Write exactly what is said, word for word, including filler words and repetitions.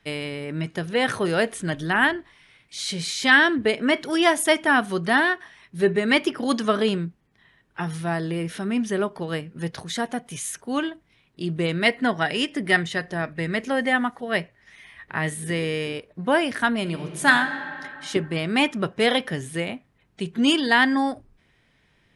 מתווך או יועץ נדל"ן, ששם באמת הוא יעשה את העבודה, ובאמת יקרו דברים. אבל לפעמים זה לא קורה, ותחושת התסכול היא באמת נוראית, גם שאתה באמת לא יודע מה קורה. אז בואי חמי, אני רוצה שבאמת בפרק הזה, תתני לנו